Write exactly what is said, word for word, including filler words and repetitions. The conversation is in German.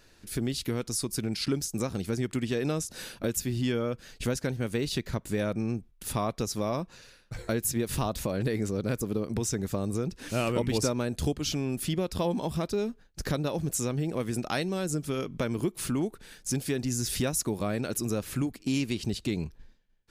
Für mich gehört das so zu den schlimmsten Sachen. Ich weiß nicht, ob du dich erinnerst, als wir hier, ich weiß gar nicht mehr, welche Kapverden-Fahrt das war, als wir Fahrt vor allen Dingen, so, als wir da mit dem Bus hingefahren sind. Ja, ob ich Bus. da meinen tropischen Fiebertraum auch hatte, das kann da auch mit zusammenhängen, aber wir sind einmal, sind wir beim Rückflug, sind wir in dieses Fiasko rein, als unser Flug ewig nicht ging.